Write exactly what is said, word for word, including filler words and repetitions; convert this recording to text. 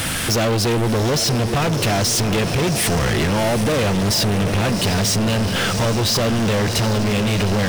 because I was able to listen to podcasts and get paid for it. You know, all day I'm listening to podcasts, and then all of a sudden they're telling me I need to wear